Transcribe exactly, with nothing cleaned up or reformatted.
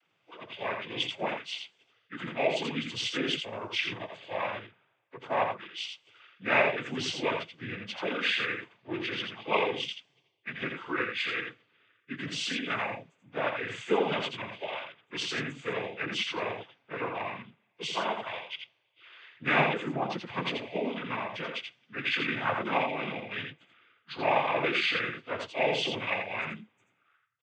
When applying those points, you can also use the spacebar to apply the properties. Now, if we select the entire shape, which is enclosed, and hit Create Shape, you can see now that a fill has been applied, the same fill and stroke that are on the style palette. Now, if we want to punch a hole in an object, make sure you have an outline only, draw out a shape that's also an outline,